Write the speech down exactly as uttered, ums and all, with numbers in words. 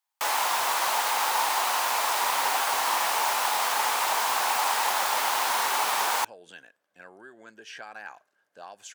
Holes in it, and a rear window shot out. The officer